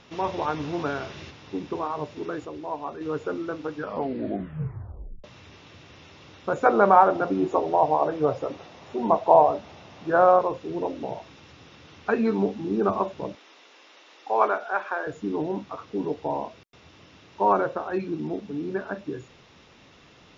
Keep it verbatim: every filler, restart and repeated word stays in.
الله عنهما كنت مع رسول الله صلى الله عليه وسلم فجاءه فسلم على النبي صلى الله عليه وسلم ثم قال يا رسول الله أي المؤمنين أفضل؟ قال أحاسنهم خلقا. قال فأي المؤمنين أكيس؟